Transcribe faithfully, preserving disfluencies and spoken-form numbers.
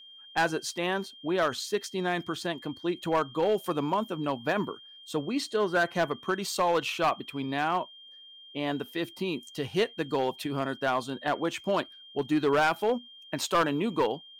As it stands, we are sixty-nine percent complete to our goal for the month of November. So we still, Zach, have a pretty solid shot between now and the fifteenth to hit the goal of two hundred thousand, at which point we'll do the raffle and start a new goal